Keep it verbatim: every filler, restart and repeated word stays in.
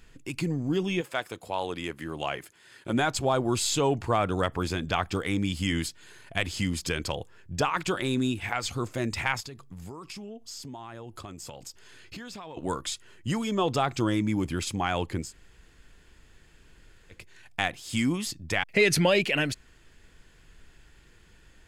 it can really affect the quality of your life. And that's why we're so proud to represent Doctor Amy Hughes at Hughes Dental. Doctor Amy has her fantastic virtual smile consults. Here's how it works. You email Doctor Amy with your smile consult at Hughes. Hey, it's Mike, and I'm